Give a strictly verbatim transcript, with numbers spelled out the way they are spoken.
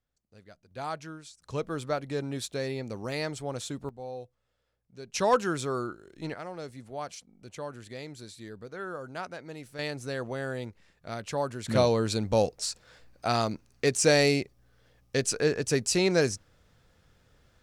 They've got the Dodgers. The Clippers about to get a new stadium. The Rams won a Super Bowl. The Chargers are, you know, I don't know if you've watched the Chargers games this year, but there are not that many fans there wearing uh, Chargers no. colors and bolts. Um, it's a, it's it's a team that is